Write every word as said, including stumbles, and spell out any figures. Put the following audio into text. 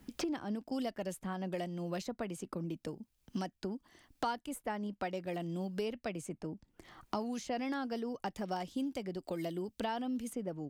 ಹೆಚ್ಚಿನ ಅನುಕೂಲಕರ ಸ್ಥಾನಗಳನ್ನು ವಶಪಡಿಸಿಕೊಂಡಿತು ಮತ್ತು ಪಾಕಿಸ್ತಾನಿ ಪಡೆಗಳನ್ನು ಬೇರ್ಪಡಿಸಿತು. ಅವು ಶರಣಾಗಲು ಅಥವಾ ಹಿಂತೆಗೆದುಕೊಳ್ಳಲು ಪ್ರಾರಂಭಿಸಿದವು.